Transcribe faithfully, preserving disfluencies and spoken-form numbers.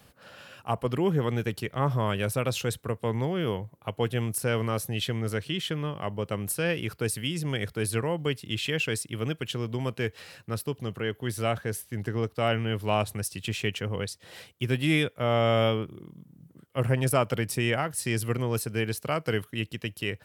А по-друге, вони такі, ага, я зараз щось пропоную, а потім це в нас нічим не захищено, або там це, і хтось візьме, і хтось зробить, і ще щось. І вони почали думати наступно про якийсь захист інтелектуальної власності чи ще чогось. І тоді е- організатори цієї акції звернулися до ілюстраторів, які такі,